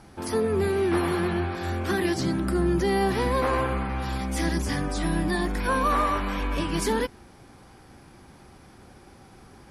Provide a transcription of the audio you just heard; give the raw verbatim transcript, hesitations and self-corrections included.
버려진 꿈들은 다른 산줄 나고 이게 저리